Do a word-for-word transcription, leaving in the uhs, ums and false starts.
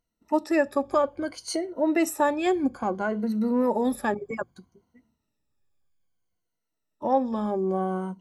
Potaya topu atmak için on beş saniyen mi kaldı? Ay, biz bunu on saniyede yaptık. Allah Allah.